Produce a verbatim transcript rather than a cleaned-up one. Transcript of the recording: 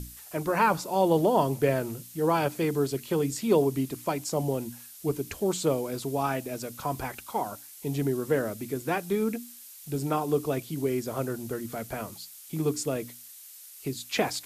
and perhaps all along, Ben, Uriah Faber's Achilles heel would be to fight someone with a torso as wide as a compact car in Jimmy Rivera, because that dude does not look like he weighs one hundred thirty-five pounds. He looks like his chest